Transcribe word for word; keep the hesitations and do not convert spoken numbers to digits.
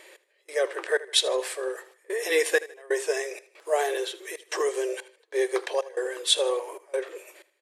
you got to prepare yourself for anything and everything. Ryan is he's proven to be a good player, and so I,